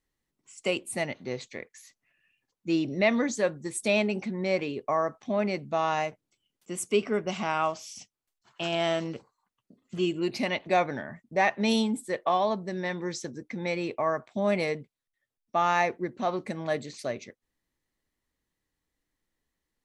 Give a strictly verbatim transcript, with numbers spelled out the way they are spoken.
state Senate districts. The members of the standing committee are appointed by the Speaker of the House and the Lieutenant Governor. That means that all of the members of the committee are appointed by Republican legislature.